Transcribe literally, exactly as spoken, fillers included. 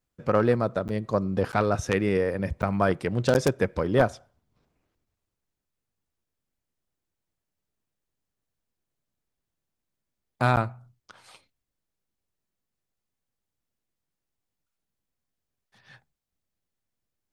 problema también con dejar la serie en stand-by, que muchas veces te spoileás. Ah,